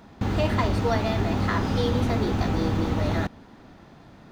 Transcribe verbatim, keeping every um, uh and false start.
ให้ใครช่วยได้ไหมถามพี่ที่สนิทกับมีมีไหมอ่ะ